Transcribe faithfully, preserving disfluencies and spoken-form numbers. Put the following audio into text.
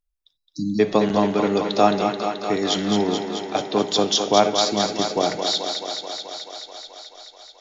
També pel nombre leptònic, que és nul a tots els quarks i antiquarks.